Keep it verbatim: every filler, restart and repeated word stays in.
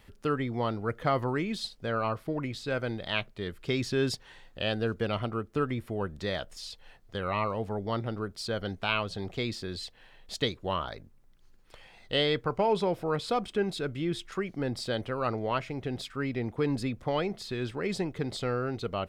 thirty-one recoveries. There are forty-seven active cases, and there have been one hundred thirty-four deaths. There are over one hundred seven thousand cases statewide. A proposal for a substance abuse treatment center on Washington Street in Quincy Point is raising concerns about